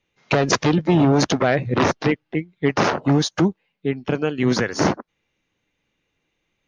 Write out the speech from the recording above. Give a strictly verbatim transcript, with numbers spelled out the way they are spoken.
can still be used by restricting its use to internal users.